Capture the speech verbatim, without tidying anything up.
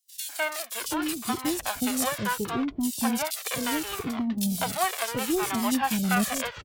Die Uni kommt aus der Ursache und jetzt in Berlin, obwohl Englisch meine Muttersprache ist.